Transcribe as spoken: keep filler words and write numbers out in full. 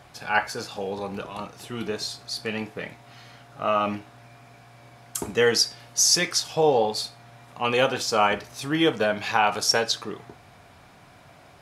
to access holes on the on, through this spinning thing. Um, there's six holes on the other side. Three of them have a set screw.